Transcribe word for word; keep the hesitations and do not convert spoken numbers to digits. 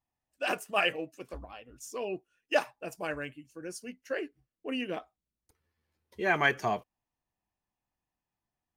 That's my hope with the Riders. So, yeah, that's my ranking for this week. Trey, what do you got? Yeah, my top